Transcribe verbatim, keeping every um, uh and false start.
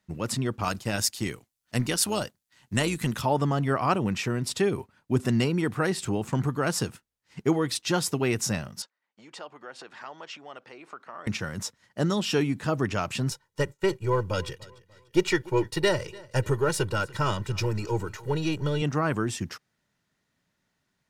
what's in your podcast queue. And guess what? Now you can call them on your auto insurance too with the Name Your Price tool from Progressive. It works just the way it sounds. You tell Progressive how much you want to pay for car insurance, and they'll show you coverage options that fit your budget. Get your quote today at Progressive dot com to join the over twenty-eight million drivers who... Tr-